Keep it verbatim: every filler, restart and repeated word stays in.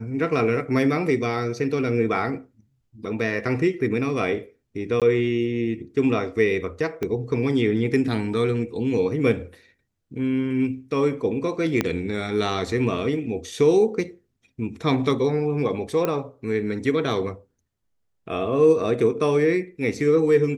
rất là rất may mắn vì bà xem tôi là người bạn, bạn bè thân thiết thì mới nói vậy. Thì tôi chung là về vật chất thì cũng không có nhiều, nhưng tinh thần tôi luôn ủng hộ hết mình. Ừm, tôi cũng có cái dự định ờ, là sẽ mở một số cái, không tôi cũng không gọi một số đâu, người mình chưa bắt đầu mà. Ở ở chỗ tôi ấy, ngày xưa cái quê hương